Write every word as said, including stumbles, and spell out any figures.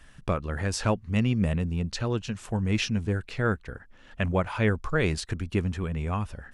Butler has helped many men in the intelligent formation of their character, and what higher praise could be given to any author.